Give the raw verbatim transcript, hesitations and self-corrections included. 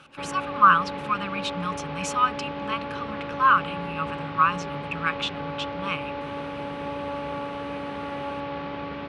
For several miles before they reached Milton, they saw a deep lead-colored cloud hanging over the horizon in the direction in which it lay.